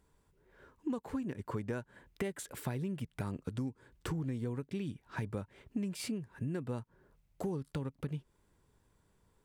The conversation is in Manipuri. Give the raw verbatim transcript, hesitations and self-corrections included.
ꯃꯈꯣꯏꯅ ꯑꯩꯈꯣꯏꯗ ꯇꯦꯛꯁ ꯐꯥꯏꯂꯤꯡꯒꯤ ꯇꯥꯡ ꯑꯗꯨ ꯊꯨꯅ ꯌꯧꯔꯛꯂꯤ ꯍꯥꯏꯕ ꯅꯤꯡꯁꯤꯡꯍꯟꯅꯕ ꯀꯣꯜ ꯇꯧꯔꯛꯄꯅꯤ꯫